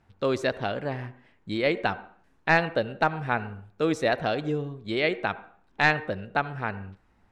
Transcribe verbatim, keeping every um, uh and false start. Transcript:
tôi sẽ thở ra, vị ấy tập. An tịnh tâm hành, tôi sẽ thở vô, vị ấy tập. An tịnh tâm hành.